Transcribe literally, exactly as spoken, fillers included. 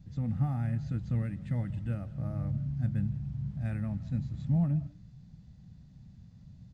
It's on high, so it's already charged up. Uh, I've been at it on since this morning.